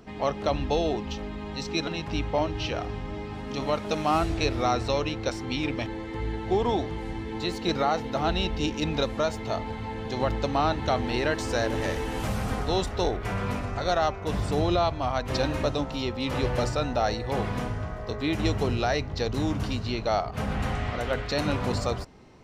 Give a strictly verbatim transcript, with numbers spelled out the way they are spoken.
और कम्बोज जिसकी रानी थी पौंचा जो वर्तमान के राजौरी कश्मीर में, कुरु जिसकी राजधानी थी इंद्रप्रस्थ जो वर्तमान का मेरठ शहर है। दोस्तों, अगर आपको सोलह महाजनपदों की ये वीडियो पसंद आई हो तो वीडियो को लाइक ज़रूर कीजिएगा और अगर चैनल को सब्सक्राइब